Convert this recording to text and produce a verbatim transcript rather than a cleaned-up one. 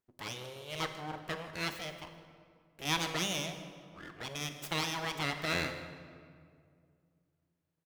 तेन पूर्तम् आसीत्, तेन मयि वामनेच्छाया जाता।